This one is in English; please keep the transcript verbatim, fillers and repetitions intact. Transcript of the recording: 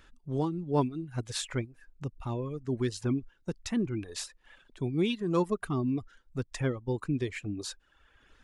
One woman had the strength, the power, the wisdom, the tenderness to meet and overcome the terrible conditions.